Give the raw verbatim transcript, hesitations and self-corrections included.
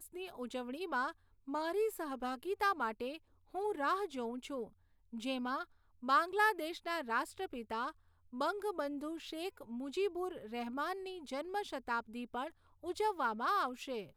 ક્રિસમસની ઉજવણીમાં મારી સહભાગિતા માટે હું રાહ જોઉં છું, જેમાં બાંગ્લાદેશના રાષ્ટ્રપિતા બંગબંધુ શેખ મુજીબુર રહેમાનની જન્મ શતાબ્દી પણ ઉજવવામાં આવશે.